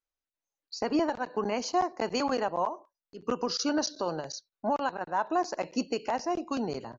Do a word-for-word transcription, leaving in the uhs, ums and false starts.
S'havia de reconèixer que Déu era bo i proporciona estones molt agradables a qui té casa i cuinera.